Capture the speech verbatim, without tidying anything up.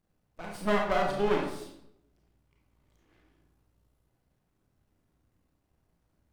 That's not God's voice.